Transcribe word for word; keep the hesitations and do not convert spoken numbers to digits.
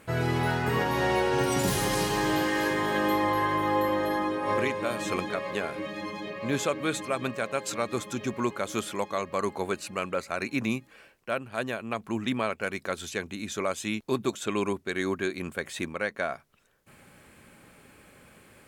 Berita selengkapnya. New South Wales telah mencatat seratus tujuh puluh kasus lokal baru covid sembilan belas hari ini dan hanya enam puluh lima dari kasus yang diisolasi untuk seluruh periode infeksi mereka.